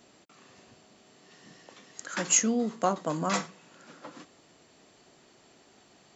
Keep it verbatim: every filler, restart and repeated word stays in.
хочу папа ма